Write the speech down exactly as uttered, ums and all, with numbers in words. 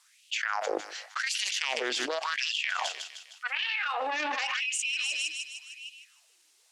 Ciao. Kristen Chalmers, welcome to the channel. Wow, hi Casey.